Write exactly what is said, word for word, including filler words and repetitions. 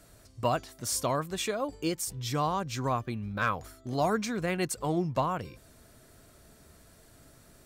But the star of the show? Its jaw-dropping mouth, larger than its own body.